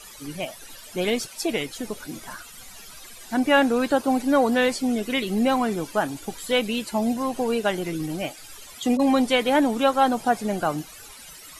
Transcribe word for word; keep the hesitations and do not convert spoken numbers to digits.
위해 내일 십칠일 출국합니다. 한편 로이터 통신은 오늘 십육일 익명을 요구한 복수의 미 정부 고위 관리를 인용해 중국 문제에 대한 우려가 높아지는 가운데